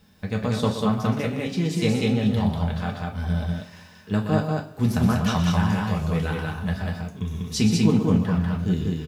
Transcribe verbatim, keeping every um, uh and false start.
จะประสบความสำเร็จในชื่อเสียงเงินทองนะครับแล้วก็คุณสามารถทำได้ก่อนเวลานะครับสิ่งที่คุณควรทำคือ